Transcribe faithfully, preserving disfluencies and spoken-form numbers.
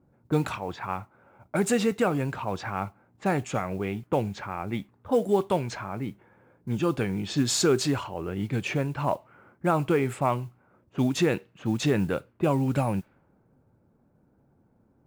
跟考察，而这些调研考察再转为洞察力。透过洞察力，你就等于是设计好了一个圈套，让对方逐渐逐渐的掉入到